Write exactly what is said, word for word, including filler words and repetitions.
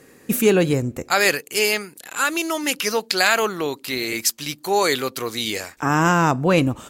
y fiel oyente. A ver, eh, a mí no me quedó claro lo que explicó el otro día. Ah, bueno,